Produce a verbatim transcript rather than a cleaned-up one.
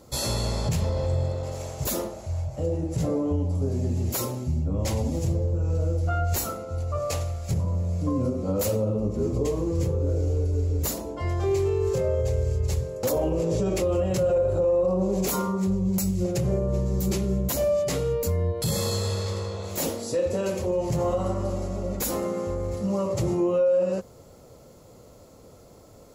est entrée dans mon cœur une part de bonheur dont je connais la cause. C'est elle pour moi, moi pour elle.